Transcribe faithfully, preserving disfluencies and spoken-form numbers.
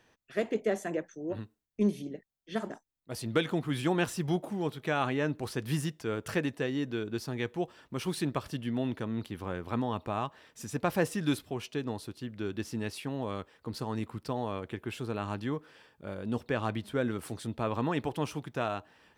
répéter à Singapour, mmh. une ville, jardin. Bah, c'est une belle conclusion. Merci beaucoup, en tout cas, Ariane, pour cette visite euh, très détaillée de, de Singapour. Moi, je trouve que c'est une partie du monde quand même qui est vra- vraiment à part. C'est, c'est pas facile de se projeter dans ce type de destination, euh, comme ça, en écoutant euh, quelque chose à la radio. Euh, nos repères habituels ne fonctionnent pas vraiment. Et pourtant, je trouve que tu as